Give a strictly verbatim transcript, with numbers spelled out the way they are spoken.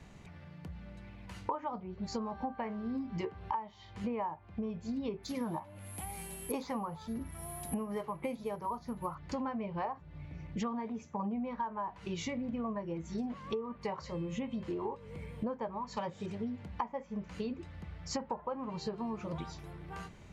Aujourd'hui, nous sommes en compagnie de H, Léa, Mehdi et Tizona. Et ce mois-ci, nous vous avons le plaisir de recevoir Thomas Mehrer, journaliste pour Numérama et Jeux Vidéo Magazine et auteur sur le jeu vidéo, notamment sur la série Assassin's Creed, ce pourquoi nous le recevons aujourd'hui.